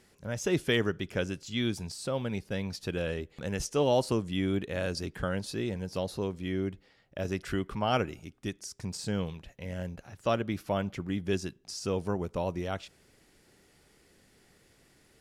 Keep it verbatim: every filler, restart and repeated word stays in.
And I say favorite because it's used in so many things today, and it's still also viewed as a currency, and it's also viewed as a true commodity. It gets consumed, and I thought it'd be fun to revisit silver with all the action.